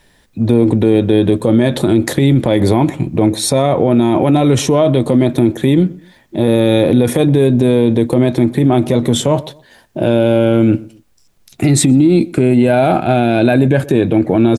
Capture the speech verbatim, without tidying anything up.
de, de, de, de commettre un crime, par exemple. Donc ça, on a, on a le choix de commettre un crime. Euh, le fait de, de, de commettre un crime, en quelque sorte, euh, insinue qu'il y a euh, la liberté. Donc on a